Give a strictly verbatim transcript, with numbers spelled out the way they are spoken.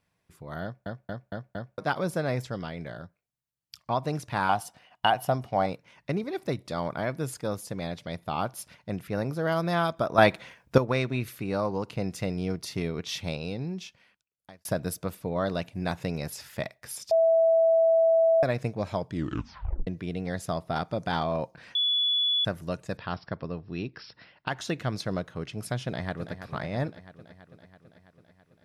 before. That was a nice reminder. All things pass at some point, and even if they don't, I have the skills to manage my thoughts and feelings around that, but like the way we feel will continue to change. I've said this before, like nothing is fixed. That I think will help you in beating yourself up about I've looked at past couple of weeks actually comes from a coaching session I had with a client.